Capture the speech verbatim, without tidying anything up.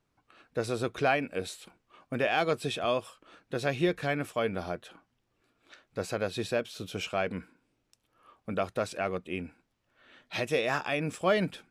dass er so klein ist. Und er ärgert sich auch, dass er hier keine Freunde hat. Das hat er sich selbst zuzuschreiben. Und auch das ärgert ihn. Hätte er einen Freund,